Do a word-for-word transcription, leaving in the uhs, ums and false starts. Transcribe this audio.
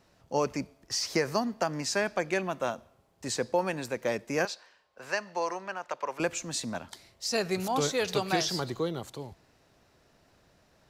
ότι σχεδόν τα μισά επαγγέλματα της επόμενης δεκαετίας δεν μπορούμε να τα προβλέψουμε σήμερα. Σε δημόσιες δομές. Το πιο σημαντικό είναι αυτό.